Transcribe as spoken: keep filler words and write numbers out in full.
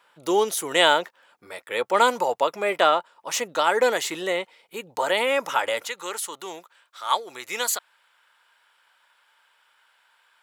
दोन सुण्यांक मेकळेपणान भोंवपाक मेळटा अशें गार्डन आशिल्लें एक बरें भाड्याचें घर सोदूंक हांव उमेदीन आसां.